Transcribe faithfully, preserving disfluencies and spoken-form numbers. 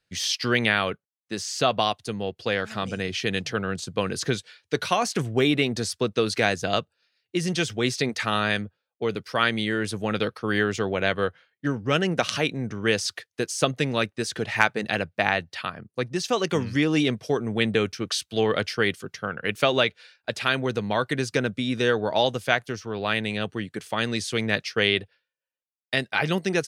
you string out this suboptimal player combination in Turner and Sabonis, because the cost of waiting to split those guys up isn't just wasting time or the prime years of one of their careers or whatever. You're running the heightened risk that something like this could happen at a bad time. Like, this felt like a mm. really important window to explore a trade for Turner. It felt like a time where the market is going to be there, where all the factors were lining up, where you could finally swing that trade. And I don't think that's